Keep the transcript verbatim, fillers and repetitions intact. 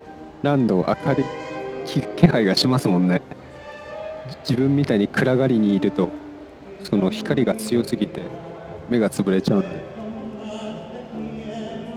ランド明るい気気配がしますもんね。自分みたいに暗がりにいるとその光が強すぎて目がつぶれちゃうので。